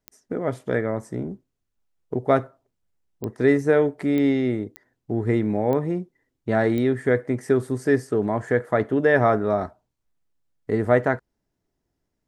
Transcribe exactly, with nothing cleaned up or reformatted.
Eu acho legal assim. O quatro, o três é o que o rei morre. E aí o Shrek tem que ser o sucessor. Mas o Shrek faz tudo errado lá. Ele vai tacar